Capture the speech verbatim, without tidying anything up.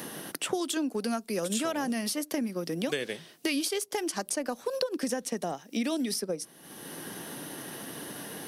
초, 중, 고등학교 연결하는 그쵸. 시스템이거든요. 네네. 근데 이 시스템 자체가 혼돈 그 자체다. 이런 뉴스가 있어요.